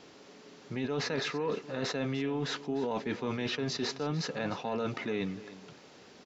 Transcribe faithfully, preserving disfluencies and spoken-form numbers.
Middlesex Road, S M U School of Information Systems and Holland Plain.